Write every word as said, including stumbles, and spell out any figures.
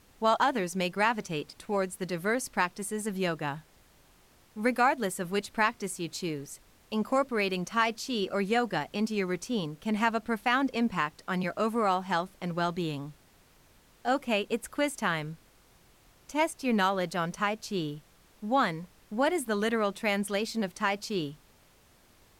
while others may gravitate towards the diverse practices of yoga. Regardless of which practice you choose, incorporating Tai Chi or yoga into your routine can have a profound impact on your overall health and well-being. Okay, it's quiz time. Test your knowledge on Tai Chi. one. What is the literal translation of Tai Chi?